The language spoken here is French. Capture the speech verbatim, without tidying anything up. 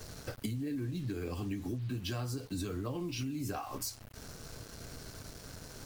Il est le leader du groupe de jazz The Lounge Lizards.